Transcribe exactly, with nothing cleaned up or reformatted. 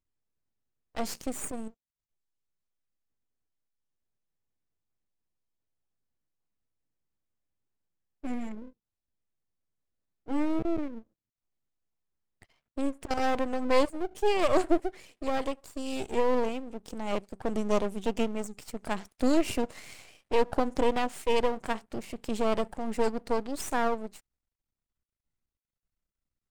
Acho que sim. Hum. Hum. Então era no mesmo que eu. E olha que eu lembro que na época, quando ainda era videogame mesmo que tinha o cartucho, eu comprei na feira um cartucho que já era com o jogo todo salvo. Tipo,